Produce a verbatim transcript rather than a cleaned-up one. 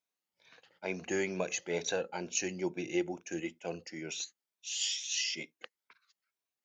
I'm doing much better, and soon you'll be able to return to your shape.